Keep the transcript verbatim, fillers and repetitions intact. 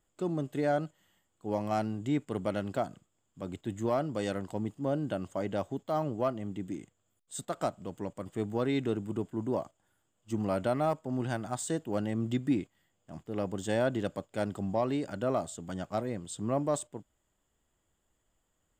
Kementerian Keuangan diperbadankan bagi tujuan bayaran komitmen dan faedah hutang satu M D B. Setakat dua puluh lapan Februari dua ribu dua puluh dua, jumlah dana pemulihan aset satu M D B yang telah berjaya didapatkan kembali adalah sebanyak R M sembilan belas